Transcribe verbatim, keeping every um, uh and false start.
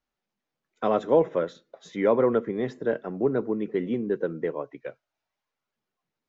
A les golfes s'hi obre una finestra amb una bonica llinda també gòtica.